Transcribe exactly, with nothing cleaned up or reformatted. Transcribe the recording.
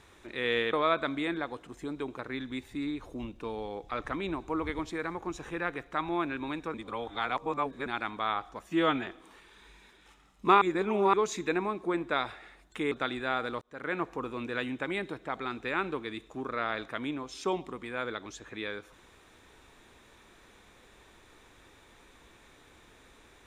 Eh, aprobada también la construcción de un carril bici junto al camino, por lo que consideramos, consejera, que estamos en el momento de ganar ambas actuaciones. Más y de nuevo, si tenemos en cuenta que la totalidad de los terrenos por donde el Ayuntamiento está planteando que discurra el camino son propiedad de la Consejería de